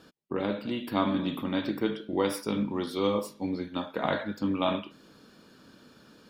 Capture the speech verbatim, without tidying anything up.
Bradley kam in die Connecticut Western Reserve, um sich nach geeignetem Land